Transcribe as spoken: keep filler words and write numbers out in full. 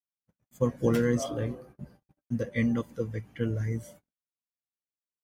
For polarized light, the end of the vector lies